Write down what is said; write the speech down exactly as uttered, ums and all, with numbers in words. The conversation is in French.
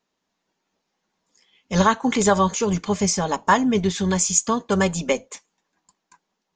Elle raconte les aventures du professeur La Palme et de son assistant Thomas Dibet.